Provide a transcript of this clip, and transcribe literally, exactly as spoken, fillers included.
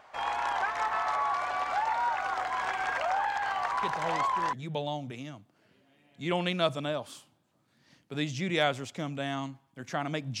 Get the Holy Spirit. You belong to Him. You don't need nothing else. But these Judaizers come down. They're trying to make